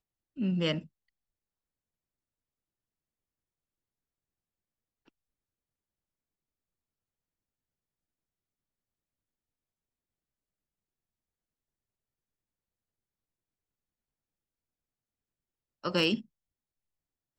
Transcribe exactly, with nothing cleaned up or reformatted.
Bien. Ok.